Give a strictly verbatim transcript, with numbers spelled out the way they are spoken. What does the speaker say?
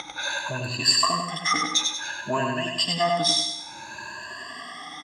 and his compatriots were making up a